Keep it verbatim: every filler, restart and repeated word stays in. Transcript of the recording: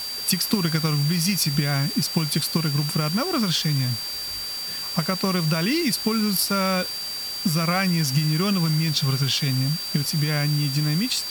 текстуры, которые вблизи тебя используют текстуры, грубо говоря, одного разрешения, а которые вдали используются заранее сгенеренного меньшего разрешения. И у тебя не динамически